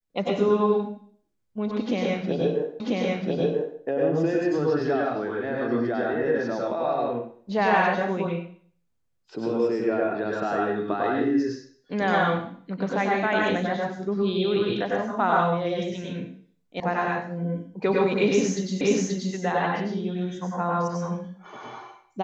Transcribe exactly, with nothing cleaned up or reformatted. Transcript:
É tudo muito pequeno aqui. Pequeno aqui. Eu não sei se você já foi, né? No Rio de Janeiro, São Paulo. Já, já fui. Se você já, já saiu do país. Não, nunca saí do país, mas já fui pro Rio e pra São Paulo. E aí, assim, é parado com o que eu conheço de, de cidade, Rio e São Paulo são